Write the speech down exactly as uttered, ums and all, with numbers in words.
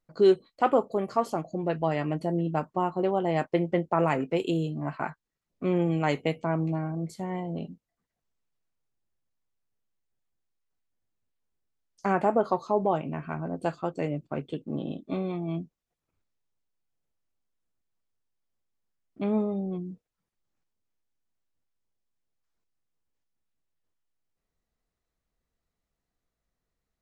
คือถ้าเกิดคนเข้าสังคมบ่อยๆอ่ะมันจะมีแบบว่าเขาเรียกว่าอะไรอ่ะเป็นเป็นปลาไหลไปเองอะค่ะอืมไหลไปตามน้ำใช่อ่าถ้าเกิดเขาเข้าบ่อยนะคะเราจะเข้าใจในพอยจุดนี้อืมอืม